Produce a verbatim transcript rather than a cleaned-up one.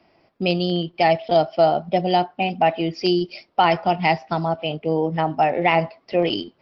many types of uh, development, but you see Python has come up into number rank three.